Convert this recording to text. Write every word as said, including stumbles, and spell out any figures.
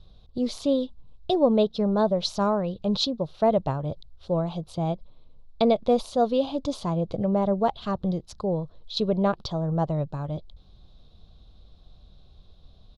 You see, it will make your mother sorry, and she will fret about it, Flora had said. And at this, Sylvia had decided that no matter what happened at school, she would not tell her mother about it.